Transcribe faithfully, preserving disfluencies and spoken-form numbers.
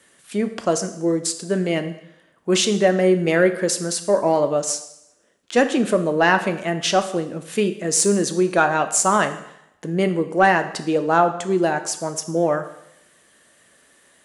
few pleasant words to the men, wishing them a Merry Christmas for all of us. Judging from the laughing and shuffling of feet as soon as we got outside, the men were glad to be allowed to relax once more.